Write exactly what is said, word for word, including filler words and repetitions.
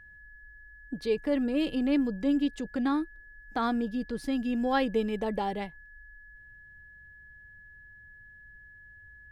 जेकर में इ'नें मुद्दें गी चुक्कनां तां मिगी तुसें गी मोहाई देने दा डर ऐ।